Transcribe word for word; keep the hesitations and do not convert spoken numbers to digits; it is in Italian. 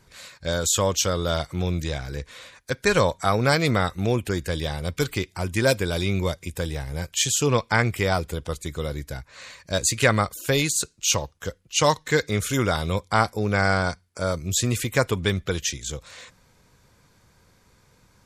eh, social mondiale. Eh, però ha un'anima molto italiana, perché al di là della lingua italiana ci sono anche altre particolarità. Eh, si chiama Face Choc. Choc in friulano ha una, uh, un significato ben preciso.